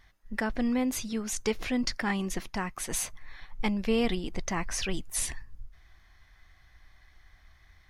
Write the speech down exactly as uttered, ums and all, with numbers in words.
Governments use different kinds of taxes and vary the tax rates.